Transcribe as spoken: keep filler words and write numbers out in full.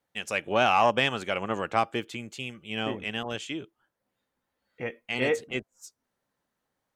And it's like, well, Alabama's got to win over a top fifteen team, you know, in L S U. It, and it, it's it's